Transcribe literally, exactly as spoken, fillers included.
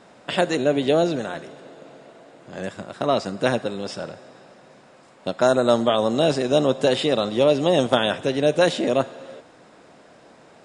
أحد إلا بجواز بن علي، يعني خلاص انتهت المسألة. فقال لهم بعض الناس إذن والتأشيرة، الجواز ما ينفع، يحتاج إلى تأشيرة.